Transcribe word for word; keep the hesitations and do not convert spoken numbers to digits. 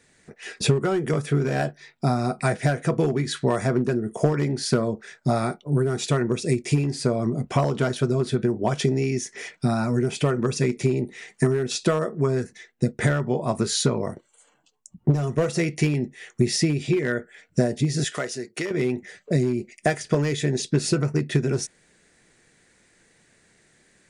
So we're going to go through that. Uh, I've had a couple of weeks where I haven't done the recording, so uh, we're going to start in verse eighteen. So I apologize for those who have been watching these. Uh, we're going to start in verse eighteen, and we're going to start with the parable of the sower. Now, in verse eighteen, we see here that Jesus Christ is giving an explanation specifically to the